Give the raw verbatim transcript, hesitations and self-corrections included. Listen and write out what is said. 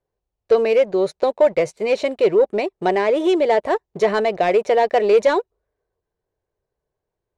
तो मेरे दोस्तों को डेस्टिनेशन के रूप में मनाली ही मिला था जहाँ मैं गाड़ी चलाकर ले जाऊँ।